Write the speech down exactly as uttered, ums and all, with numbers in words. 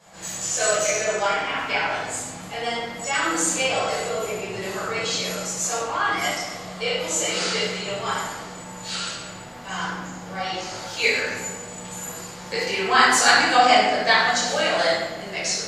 So it's equal to one and a half gallons. And then down the scale, it will give you the different ratios. So on it, it will say fifty to one. Um, right here. fifty to one. So I'm going to go ahead and put that much oil in and mix with